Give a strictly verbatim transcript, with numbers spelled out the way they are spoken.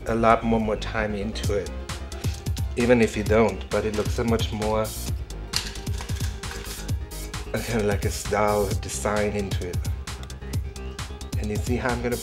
a lot more, more time into it. Even if you don't, but it looks so much more kind of like a style design into it. And you see how I'm gonna